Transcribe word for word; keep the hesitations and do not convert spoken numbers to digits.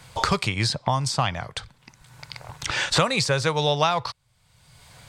cookies on sign out. Sony says it will allow